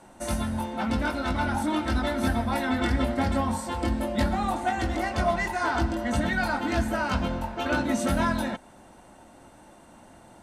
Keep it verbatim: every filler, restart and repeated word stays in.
A los muchachos de Mar Azul que también nos acompañan, bienvenidos muchachos. Y a todos ustedes, mi gente bonita, que se viene a la fiesta tradicional.